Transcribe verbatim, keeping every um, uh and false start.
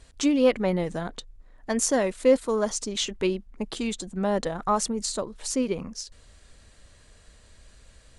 Juliet may know that, and so, fearful lest he should be accused of the murder, asked me to stop the proceedings.